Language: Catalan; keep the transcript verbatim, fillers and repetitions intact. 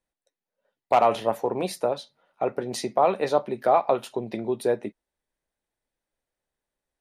Per als reformistes, el principal és aplicar els continguts ètics.